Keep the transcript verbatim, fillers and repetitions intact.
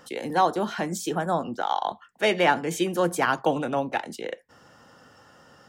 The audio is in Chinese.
觉，你知道我就很喜欢那种你知道被两个星座夹攻的那种感觉。